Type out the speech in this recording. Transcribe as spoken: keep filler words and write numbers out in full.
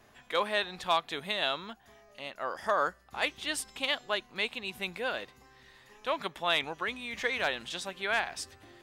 Go ahead and talk to him, and or her. I just can't, like, make anything good. Don't complain. We're bringing you trade items just like you asked.